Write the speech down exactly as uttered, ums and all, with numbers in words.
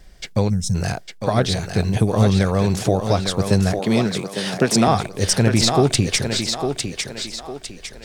owners in that project and who own their own fourplex within that community. But it's not. It's going to be school teachers.